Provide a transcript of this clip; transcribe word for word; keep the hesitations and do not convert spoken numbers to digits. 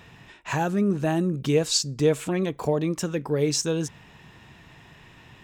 Having then gifts differing according to the grace that is